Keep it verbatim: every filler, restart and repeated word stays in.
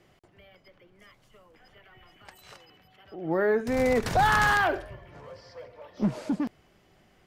Where is he? Ah!